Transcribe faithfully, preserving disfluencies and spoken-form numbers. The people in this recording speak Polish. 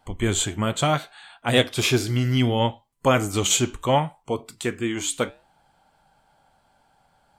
po pierwszych meczach, a jak to się zmieniło bardzo szybko, pod, kiedy już tak